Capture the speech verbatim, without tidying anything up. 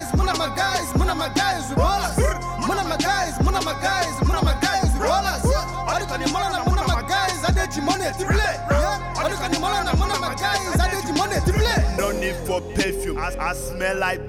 One of my guys, one of my guys, we ballers. One of my guys, one of my guys, one of my guys, we ballers. All the time, one of my guys, I did money to play. All the time, one of my guys, I did money to play. No need for perfume, I, I smell like